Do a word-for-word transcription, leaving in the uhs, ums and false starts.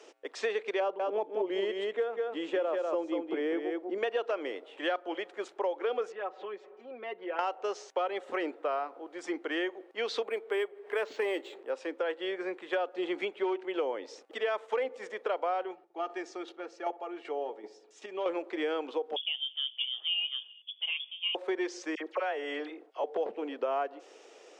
é que seja criada uma política de geração de emprego imediatamente. Criar políticas, programas e ações imediatas para enfrentar o desemprego e o subemprego crescente. E as centrais dizem que já atingem vinte e oito milhões. Criar frentes de trabalho com atenção especial para os jovens. Se nós não criamos oportunidades, oferecer para ele a oportunidade